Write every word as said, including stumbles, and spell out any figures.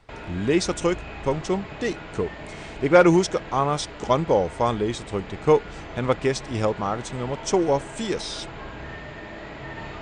lasertryk punktum d k. Det kan være, du husker Anders Grønborg fra lasertryk punktum d k. Han var gæst i Help Marketing nummer toogfirs.